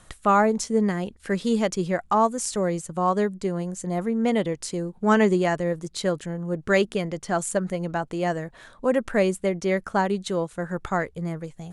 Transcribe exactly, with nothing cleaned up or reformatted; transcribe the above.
far into the night, for he had to hear all the stories of all their doings, and every minute or two one or the other of the children would break in to tell something about the other, or to praise their dear Cloudy Jewel for her part in everything.